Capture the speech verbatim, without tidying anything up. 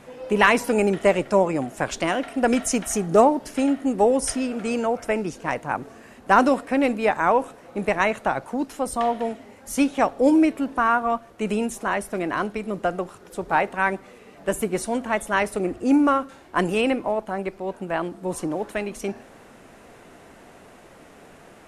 die Leistungen im Territorium verstärken, damit sie sie dort finden, wo sie die Notwendigkeit haben. Dadurch können wir auch im Bereich der Akutversorgung sicher unmittelbarer die Dienstleistungen anbieten und dadurch dazu beitragen, dass die Gesundheitsleistungen immer an jenem Ort angeboten werden, wo sie notwendig sind.